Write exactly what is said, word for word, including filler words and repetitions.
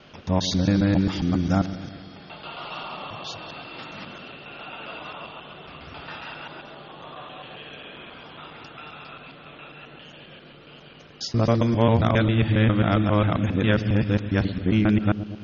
تسلیم محمد صلى الله عليه وعلى آله وصحبه